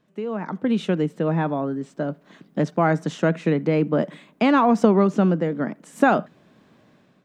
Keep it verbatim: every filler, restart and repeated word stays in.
Still, I'm pretty sure they still have all of this stuff as far as the structure today. But and I also wrote some of their grants. So